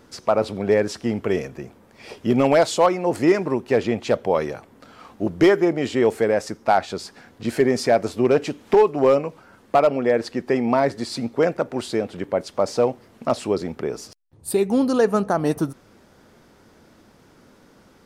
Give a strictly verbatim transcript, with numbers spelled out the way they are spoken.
para as mulheres que empreendem. E não é só em novembro que a gente apoia. O B D M G oferece taxas diferenciadas durante todo o ano para mulheres que têm mais de cinquenta por cento de participação nas suas empresas. Segundo o levantamento